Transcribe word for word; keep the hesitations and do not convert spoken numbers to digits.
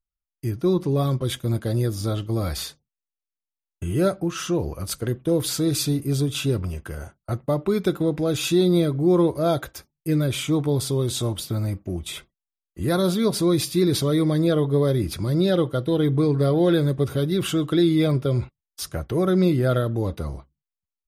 И тут лампочка наконец зажглась. Я ушел от скриптов сессий из учебника, от попыток воплощения гуру-акт и нащупал свой собственный путь. Я развил свой стиль и свою манеру говорить, манеру, которой был доволен и подходившую клиентам, с которыми я работал.